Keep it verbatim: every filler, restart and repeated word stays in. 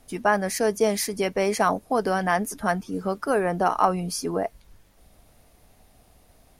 举办的射箭世界杯上获得男子团体和个人的奥运席位。